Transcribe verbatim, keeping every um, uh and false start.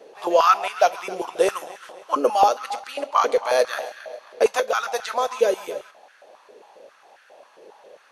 दुआ नहीं लगती मुर्दे नूं, वो नमाज विच पीन पा के पै जाए। इत्थे गल ते जमा दी आई है।